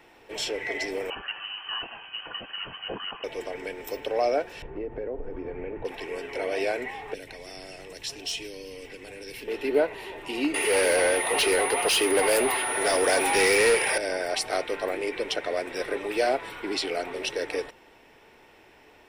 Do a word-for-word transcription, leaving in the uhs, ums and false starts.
que ens diuen totalment controlada, però evidentment continuem treballant per acabar l'extinció de manera definitiva i eh, considerem que possiblement hauran d'estar eh, tota la nit doncs, acabant de remullar i vigilant doncs, que aquest